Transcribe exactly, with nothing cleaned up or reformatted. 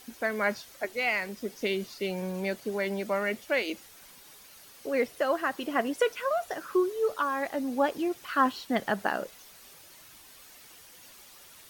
so much again to teaching Milky Way Newborn Retreat. We're so happy to have you. So tell us who you are and what you're passionate about.